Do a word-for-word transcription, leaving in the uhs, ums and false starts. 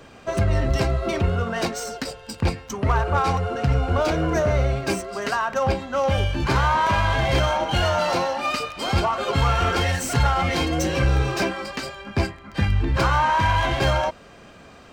Building implements to wipe out the human race. Well, I don't know, I don't know what the world is coming to.